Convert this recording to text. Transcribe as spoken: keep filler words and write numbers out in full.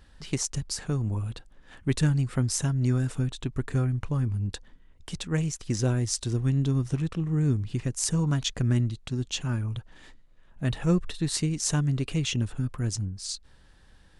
He steps homeward, returning from some new effort to procure employment. Kit raised his eyes to the window of the little room he had so much commended to the child, and hoped to see some indication of her presence.